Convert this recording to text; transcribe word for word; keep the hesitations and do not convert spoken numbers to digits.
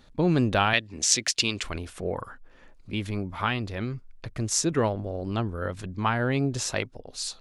Bohemund died in sixteen twenty-four, leaving behind him a considerable number of admiring disciples.